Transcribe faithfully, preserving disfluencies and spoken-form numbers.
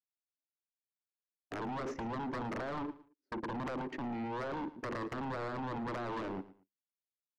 Al día siguiente en Raw, su primera lucha individual, derrotando a Daniel Bryan.